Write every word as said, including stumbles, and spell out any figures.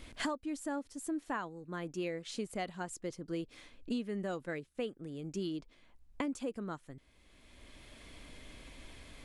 "Help yourself to some fowl, my dear," she said hospitably, even though very faintly indeed, "and take a muffin."